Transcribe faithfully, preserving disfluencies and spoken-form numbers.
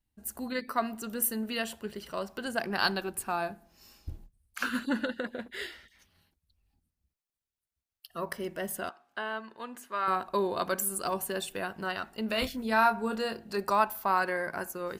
Jetzt Google kommt so ein bisschen widersprüchlich raus. Bitte sag eine andere Zahl. Okay, besser. Ähm, und zwar, oh, aber das ist auch sehr schwer. Naja, in welchem Jahr wurde The Godfather, also